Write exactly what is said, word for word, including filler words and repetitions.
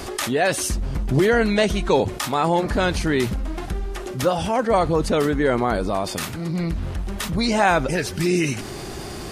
Yes, we're in Mexico, my home country. The Hard Rock Hotel Riviera Maya is awesome. Mm-hmm. We have... It's big.